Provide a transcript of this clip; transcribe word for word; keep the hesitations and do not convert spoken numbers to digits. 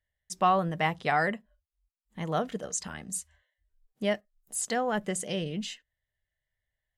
ball in the backyard. I loved those times. Yet, still at this age,